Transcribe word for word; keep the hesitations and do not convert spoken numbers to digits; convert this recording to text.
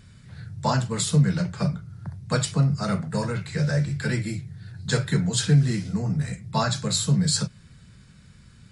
पांच वर्षों में लगभग पचपन अरब डॉलर की अदायगी करेगी, जबकि मुस्लिम लीग नून ने पांच वर्षों में